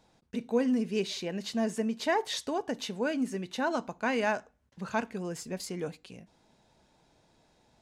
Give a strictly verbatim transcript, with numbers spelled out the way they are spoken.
прикольные вещи. Я начинаю замечать что-то, чего я не замечала, пока я выхаркивала из себя все легкие.